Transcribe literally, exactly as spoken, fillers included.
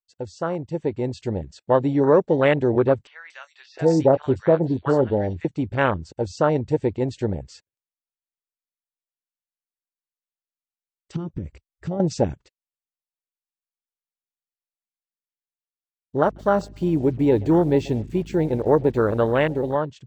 of scientific instruments, while the Europa lander would have carried up to, carried up to seventy kilograms fifty pounds of scientific instruments. Topic. Concept. Laplace P would be a dual mission featuring an orbiter and a lander launched